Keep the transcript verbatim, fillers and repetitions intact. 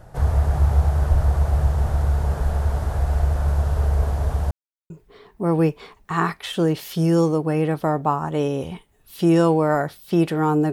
Where we actually feel the weight of our body, feel where our feet are on the